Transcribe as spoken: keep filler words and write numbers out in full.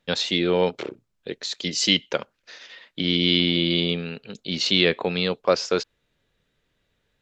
Ha sido pff, exquisita. Y, y sí, he comido pastas